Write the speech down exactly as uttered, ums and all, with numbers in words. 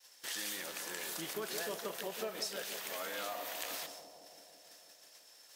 Činioci. I ko će to to popravi sve? Pa ja.